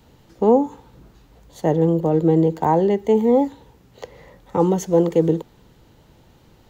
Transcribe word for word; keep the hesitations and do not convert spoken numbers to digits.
तो serving bowl में निकाल लेते हैं। हमस बन के बिल्कुल